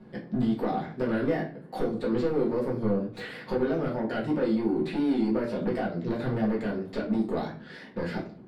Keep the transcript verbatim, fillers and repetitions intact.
ดีกว่าดังนั้นเนี่ยคงจะไม่ใช่ work from home คงเป็นลักษณะของการที่ไปอยู่ที่บริษัทด้วยกันและทำงานด้วยกันจะดีกว่านะครับ